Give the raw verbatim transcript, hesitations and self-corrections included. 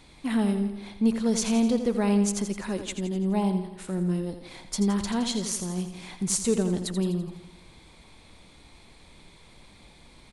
Home, Nicholas handed the reins to the coachman and ran, for a moment, to Natasha's sleigh and stood on its wing.